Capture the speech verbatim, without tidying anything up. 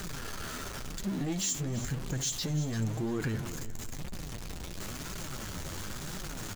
Личные предпочтения горе.